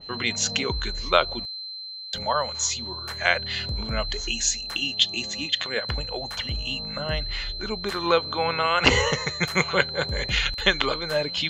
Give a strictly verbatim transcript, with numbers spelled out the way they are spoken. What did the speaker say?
Everybody at Scale, good luck. We'll tomorrow and see where we're at. Moving up to A C H. A C H coming at zero point zero three eight nine. Little bit of love going on. And loving that acute